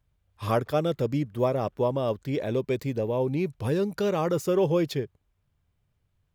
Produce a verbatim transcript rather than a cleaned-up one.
હાડકાના તબીબ દ્વારા આપવામાં આવતી એલોપેથી દવાઓની ભયંકર આડઅસરો હોય છે.